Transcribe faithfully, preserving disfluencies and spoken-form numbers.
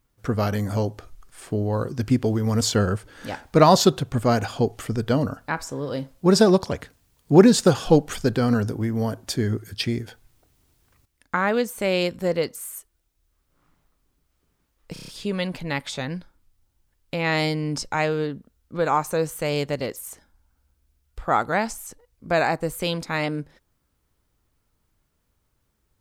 providing hope for the people we want to serve, yeah. but also to provide hope for the donor. Absolutely. What does that look like? What is the hope for the donor that we want to achieve? I would say that it's human connection. And I would, would also say that it's progress. But at the same time,